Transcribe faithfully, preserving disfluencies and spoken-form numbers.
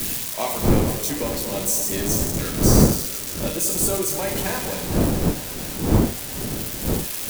Offer code for two bonus months is NERDS. Uh, this episode is Mike Kaplan.